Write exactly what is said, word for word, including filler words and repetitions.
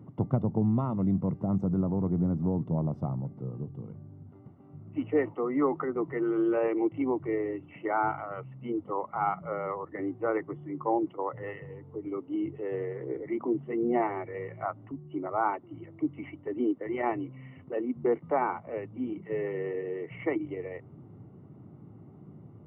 toccato con mano l'importanza del lavoro che viene svolto alla Samot, dottore. Sì, certo, io credo che il motivo che ci ha spinto a uh, organizzare questo incontro è quello di eh, riconsegnare a tutti i malati, a tutti i cittadini italiani la libertà eh, di eh, scegliere